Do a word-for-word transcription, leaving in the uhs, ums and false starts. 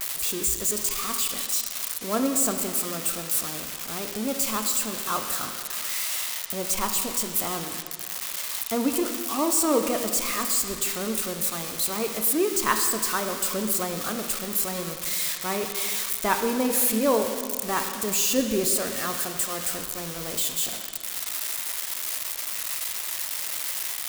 piece is attachment. Wanting something from our twin flame, right? Being attached to an outcome, an attachment to them. And we can also get attached to the term twin flames, right? If we attach the title twin flame, I'm a twin flame, right? That we may feel that there should be a certain outcome to our twin flame relationship.